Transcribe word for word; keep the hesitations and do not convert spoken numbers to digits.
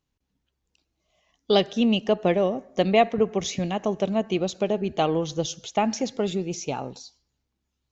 La química, però, també ha proporcionat alternatives per evitar l'ús de substàncies perjudicials.